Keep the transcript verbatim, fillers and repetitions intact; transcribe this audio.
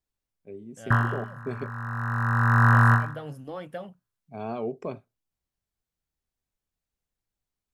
Aí sempre bom. Já sabe dar uns nó, então? Ah, opa.